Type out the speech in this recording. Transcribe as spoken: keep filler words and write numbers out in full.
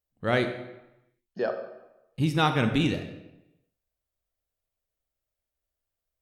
right? Yep. He's not going to be that.